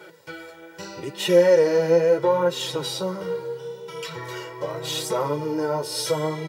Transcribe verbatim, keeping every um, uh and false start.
Bir kere başlasam, baştan yazsam